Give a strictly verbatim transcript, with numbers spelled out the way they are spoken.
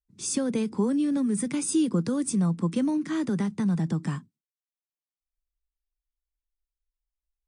希少で購入の難しいご当地のポケモンカードだったのだとか。